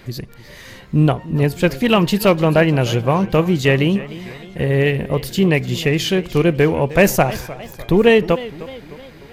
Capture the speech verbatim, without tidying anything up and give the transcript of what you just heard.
No, więc przed chwilą ci, co oglądali na żywo, to widzieli y, odcinek dzisiejszy, który był o Pesach, który to...